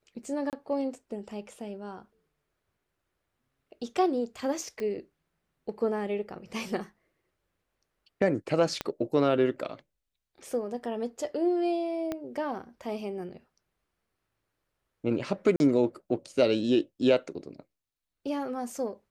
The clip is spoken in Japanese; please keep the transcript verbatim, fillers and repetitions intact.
うちの学校にとっての体育祭はいかに正しく行われるかみたいな。いかに正しく行われるか。そうだからめっちゃ運営が大変なのよ。何ハプニングが起きたら嫌ってことな。いやまあそう